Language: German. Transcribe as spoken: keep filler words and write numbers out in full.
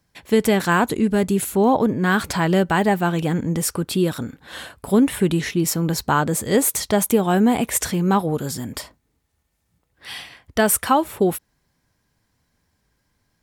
wird der Rat über die Vor- und Nachteile beider Varianten diskutieren. Grund für die Schließung des Bades ist, dass die Räume extrem marode sind. Das Kaufhof